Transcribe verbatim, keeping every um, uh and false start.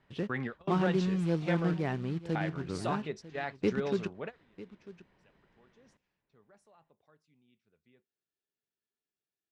mahallenin yanlarına gelmeyi tabii bulurlar ve bu çocuk ve bu çocuk